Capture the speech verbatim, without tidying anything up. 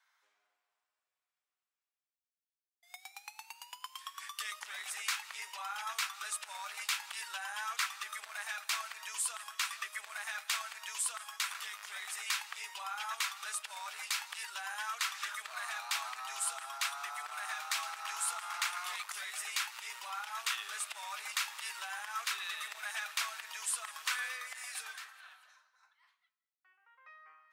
Get crazy, get wild, let's party, get loud. If you wanna have fun, then do something. If you wanna have fun, then do something. Get crazy, get wild, let's party, get loud. If you wanna have fun, then do something. If you wanna have fun, then do something. Get crazy, get wild, let's party, get loud. If you wanna have fun, then do something crazy.